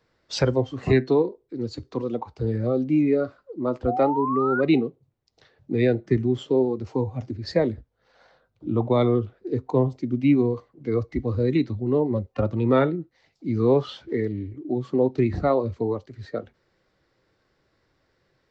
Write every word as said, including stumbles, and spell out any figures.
Observa un sujeto en el sector de la Costanera de Valdivia maltratando un lobo marino mediante el uso de fuegos artificiales, lo cual es constitutivo de dos tipos de delitos. Uno, maltrato animal, y dos, el uso no autorizado de fuegos artificiales.